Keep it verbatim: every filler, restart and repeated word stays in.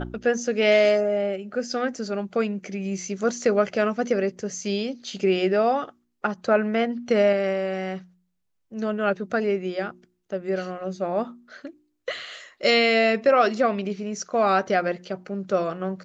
Penso che in questo momento sono un po' in crisi. Forse qualche anno fa ti avrei detto sì, ci credo. Attualmente non ne ho la più pallida idea, davvero non lo so. Eh, però diciamo mi definisco atea perché appunto non